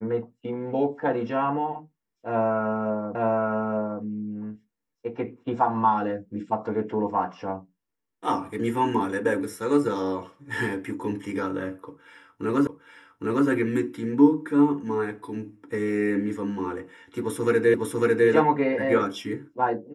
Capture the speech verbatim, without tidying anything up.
metti in bocca, diciamo, uh, uh, e che ti fa male il fatto che tu lo faccia? Ah, che mi fa male? Beh, questa cosa è più complicata, ecco. Una cosa, una cosa che metti in bocca, ma è com- e mi fa male. Ti posso fare delle, posso fare delle... Diciamo che... Mi Eh, piaci? vai,